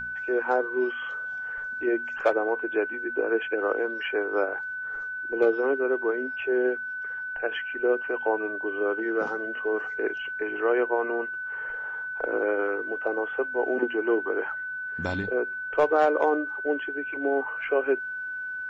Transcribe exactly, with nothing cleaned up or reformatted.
که هر روز یک خدمات جدیدی درش ارائه میشه و ملازمه داره با این که تشکیلات قانونگذاری و همینطور اجرای قانون متناسب با اون جلو بره. بله. تا به الان اون چیزی که ما شاهد